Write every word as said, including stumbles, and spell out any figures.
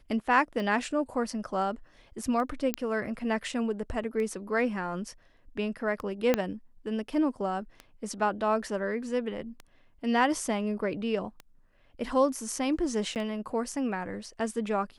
In fact, the National Coursing Club is more particular in connection with the pedigrees of greyhounds being correctly given than the Kennel Club is about dogs that are exhibited, and that is saying a great deal. It holds the same position in coursing matters as the Jockey